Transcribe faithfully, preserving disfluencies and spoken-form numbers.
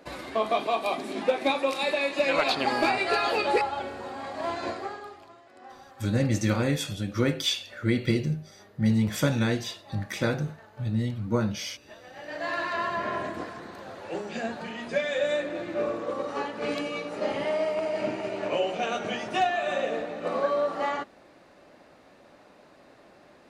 Da kam noch einer hinterher. The name is derived from the Greek rhapid, meaning fan-like, and clad, meaning branch. Oh happy day, oh happy day, oh happy day.